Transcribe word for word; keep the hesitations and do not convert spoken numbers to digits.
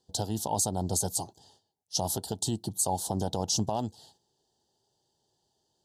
Tarifauseinandersetzung. Scharfe Kritik gibt's auch von der Deutschen Bahn.